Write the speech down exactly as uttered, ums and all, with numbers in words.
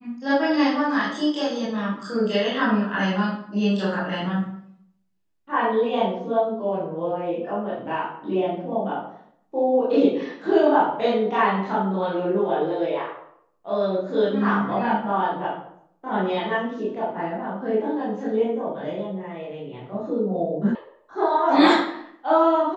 อืม แล้วเป็นไงบ้างอะ ที่แกเรียนมา คือแกได้ทำอะไรบ้าง เรียนเกี่ยวกับอะไรบ้าง? ฉันเรียนเครื่องกลเว้ย ก็เหมือนแบบเรียนพวกแบบฟูก อิฐ คือแบบเป็นการคำนวณล้วน ๆ เลยอะ เออ คืออืถามว่าแบบม ตอนแบบ ตอนเนี้ยนั่งคิดกลับไปว่าแบบ เฮ้ย ตอนนั้นฉันเรียนจบมาได้ยังไง อะไรอย่างเงี้ย ก็คืองง เพราะว่าแบอืบว่า อ เออ